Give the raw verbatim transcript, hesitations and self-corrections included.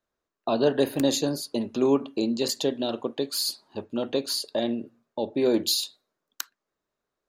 Other definitions include ingested narcotics, hypnotics, and opioids.